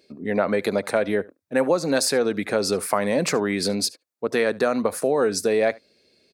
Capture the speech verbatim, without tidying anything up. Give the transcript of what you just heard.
you're not making the cut here. And it wasn't necessarily because of financial reasons. What they had done before is they